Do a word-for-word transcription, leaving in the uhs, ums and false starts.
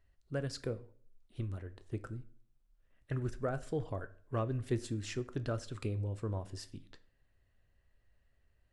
"Let us go," he muttered thickly. And with wrathful heart, Robin Fitzooth shook the dust of Gamewell from off his feet.